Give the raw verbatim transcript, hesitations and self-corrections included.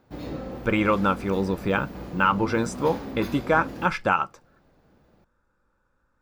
Prírodná filozofia, náboženstvo, etika a štát.